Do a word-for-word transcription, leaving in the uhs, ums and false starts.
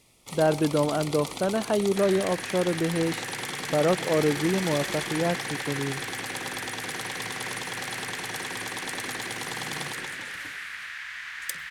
در به دام انداختن هیولای آبشار بهشت برات آرزوی موفقیت می‌کنیم.